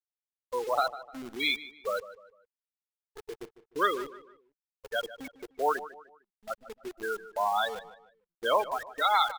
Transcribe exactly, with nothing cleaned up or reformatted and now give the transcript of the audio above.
for the last few weeks, but if it's true, I got to keep reporting. I'm not going to sit here and lie and say, oh my God,